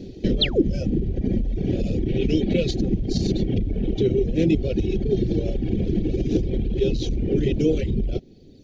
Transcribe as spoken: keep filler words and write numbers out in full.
the New Testament to anybody who uh, is redoing